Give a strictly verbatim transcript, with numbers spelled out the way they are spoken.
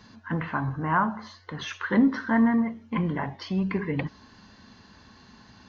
Anfang März das Sprintrennen in La Thie gewinnen.